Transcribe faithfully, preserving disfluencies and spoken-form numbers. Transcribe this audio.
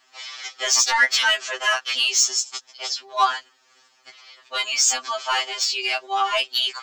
The start time for that piece is, is one. When you simplify this, you get y equals